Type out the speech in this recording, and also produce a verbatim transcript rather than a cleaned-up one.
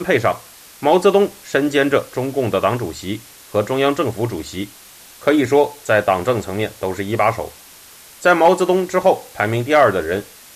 配上，毛泽东身兼着中共的党主席和中央政府主席，可以说在党政层面都是一把手。在毛泽东之后排名第二的人，